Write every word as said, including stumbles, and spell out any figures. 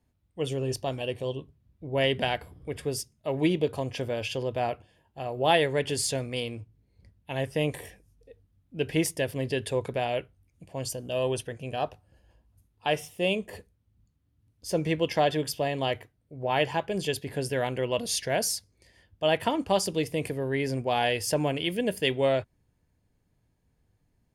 was released by Medical way back, which was a wee bit controversial about uh, why are Regis so mean. And I think the piece definitely did talk about points that Noah was bringing up. I think some people try to explain like why it happens just because they're under a lot of stress. But I can't possibly think of a reason why someone, even if they were